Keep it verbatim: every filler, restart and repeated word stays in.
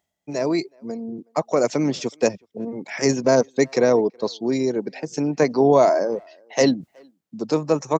أوي، من أقوى الأفلام اللي شُفتها، من حيث بقى الفكرة والتصوير، بتحس إن أنت جوّه آآ حلم، بتفضل تفكّر